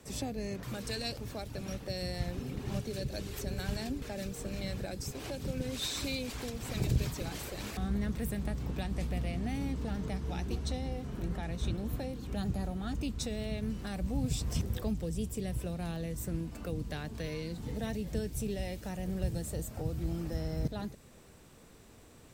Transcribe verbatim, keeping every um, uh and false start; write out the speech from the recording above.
Are Marcele cu foarte multe motive tradiționale care îmi sunt mie dragi sufletului și cu semne prețioase. Ne-am prezentat cu plante perene, plante acvatice, în care și nuferi, plante aromatice, arbuști. Compozițiile florale sunt căutate, raritățile care nu le găsesc oriunde. Plante